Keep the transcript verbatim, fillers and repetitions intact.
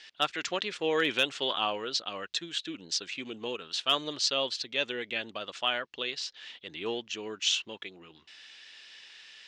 After twenty-four eventful hours, our two students of human motives found themselves together again by the fireplace in the Old George smoking room.